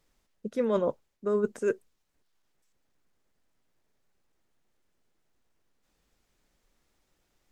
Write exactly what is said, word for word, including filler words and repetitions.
生き物、動物。